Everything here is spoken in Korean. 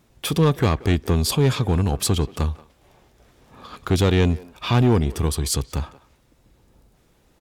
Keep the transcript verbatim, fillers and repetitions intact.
초등학교 앞에 있던 서예 학원은 없어졌다. 그 자리엔 한의원이 들어서 있었다.